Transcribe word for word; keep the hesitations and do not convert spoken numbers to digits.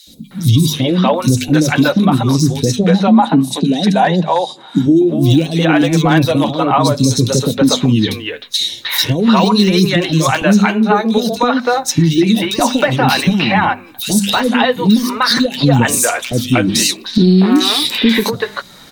wie Frauen das anders machen und wo sie es besser machen und vielleicht auch, wo wir alle gemeinsam noch dran arbeiten müssen, dass das besser funktioniert. Frauen legen ja nicht nur an das Ansagenbeobachter, sie legen auch besser an den Kern. Was also macht ihr anders als wir Jungs? Mhm. Gute